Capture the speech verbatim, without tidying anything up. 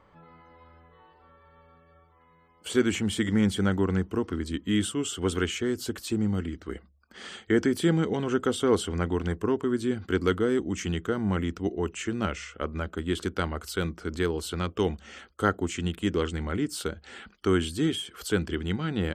В следующем сегменте Нагорной проповеди Иисус возвращается к теме молитвы. Этой темы он уже касался в Нагорной проповеди, предлагая ученикам молитву «Отче наш». Однако, если там акцент делался на том, как ученики должны молиться, то здесь в центре внимания